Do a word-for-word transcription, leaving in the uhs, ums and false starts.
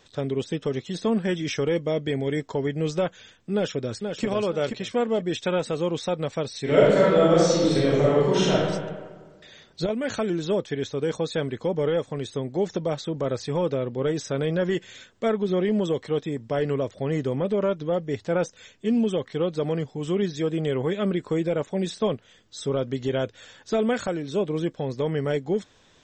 تندرستی تاجیکستان هیچ اشاره به بیماری کووید نوزده نشده است که حالا در کشور به بیشتر از هزار و صد نفر سیرایت کرده و سی و سه نفر کشته است. زلمه خلیلزاد فرستاده خاص امریکا برای افغانستان گفت بحث و بررسی ها درباره سنه نوی برگزاری مذاکرات بین الافغانی ادامه دارد و بهتر است این مذاکرات زمان حضور زیادی نیروهای امریکایی در افغانستان صورت بگیرد. زلمه خلیلزاد روز پانزدهم می گفت